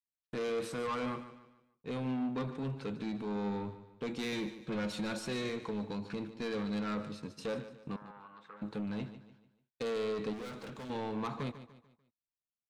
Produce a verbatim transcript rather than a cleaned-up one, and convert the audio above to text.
Eso igual es un buen punto, tipo, creo que relacionarse como con gente de manera presencial, no, no solamente online, eh, te ayuda a estar como más conectado